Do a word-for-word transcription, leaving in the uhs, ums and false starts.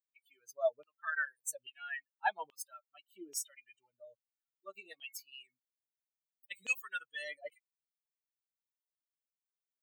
queue as well. Wendell Carter at seventy-nine. I'm almost up. My queue is starting to dwindle. Looking at my team, I can go for another big. I can.